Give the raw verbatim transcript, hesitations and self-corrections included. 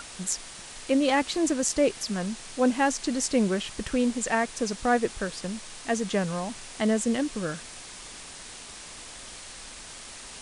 In the actions of a statesman, one has to distinguish between his acts as a private person, as a general, and as an emperor.